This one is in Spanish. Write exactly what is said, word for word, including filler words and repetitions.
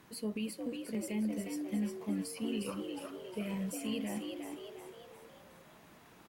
Los obispos presentes en el Concilio de Ancira